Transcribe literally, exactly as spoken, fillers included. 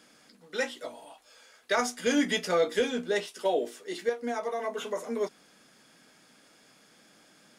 Blech, oh, das Grillgitter, Grillblech drauf. Ich werde mir aber dann noch ein bisschen was anderes